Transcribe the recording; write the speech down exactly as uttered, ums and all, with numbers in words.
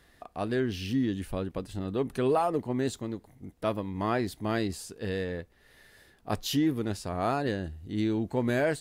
alergia de falar de patrocinador, porque lá no começo, quando eu estava mais, mais é, ativo nessa área, e o comércio